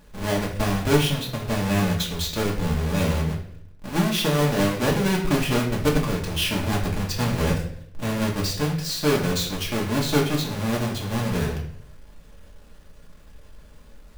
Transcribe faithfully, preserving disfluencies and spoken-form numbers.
while the foundations of dynamics will still remain, we shall now readily appreciate the biblical issue you have to contend with, and the distinct service which your researches and readings rendered